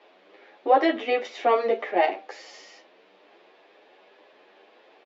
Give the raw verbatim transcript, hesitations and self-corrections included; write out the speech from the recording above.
Water drips from the cracks.